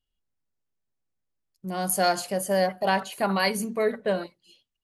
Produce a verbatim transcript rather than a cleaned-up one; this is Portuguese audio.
Nossa, eu acho que essa é a prática mais importante.